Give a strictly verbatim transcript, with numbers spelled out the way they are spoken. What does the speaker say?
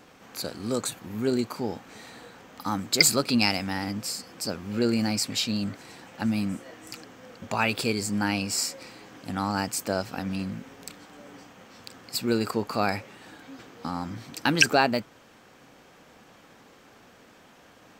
So it looks really cool. Um, just looking at it, man, it's, it's a really nice machine. I mean, body kit is nice and all that stuff. I mean, it's a really cool car. Um, I'm just glad that